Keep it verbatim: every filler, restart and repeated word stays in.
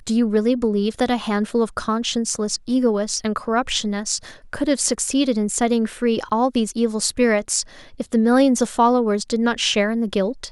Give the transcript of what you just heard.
Do you really believe that a handful of conscienceless egoists and corruptionists could have succeeded in setting free all these evil spirits if the millions of followers did not share in the guilt?